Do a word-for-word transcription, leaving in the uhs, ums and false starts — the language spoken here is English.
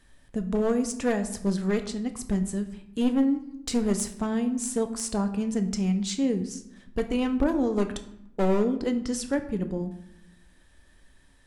The boy's dress was rich and expensive, even to his fine silk stockings and tan shoes, but the umbrella looked old and disreputable.